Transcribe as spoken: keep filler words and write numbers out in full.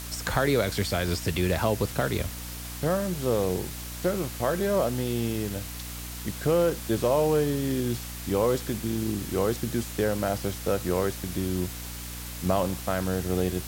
cardio exercises to do to help with cardio. In terms of, in terms of cardio, I mean, you could, there's always, you always could do, you always could do Stairmaster stuff. You always could do mountain climbers related